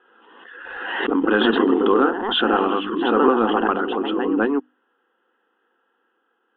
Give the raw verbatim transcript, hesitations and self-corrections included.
L'empresa productora serà la responsable de reparar qualsevol dany